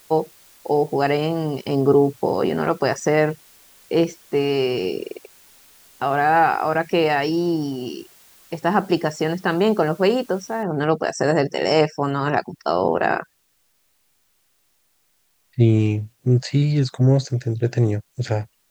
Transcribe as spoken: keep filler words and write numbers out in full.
o jugar en, en grupo, y uno lo puede hacer, este, ahora, ahora que hay estas aplicaciones también con los jueguitos, ¿sabes? Uno lo puede hacer desde el teléfono, la computadora. Y mm, sí, es como bastante entretenido. O sea,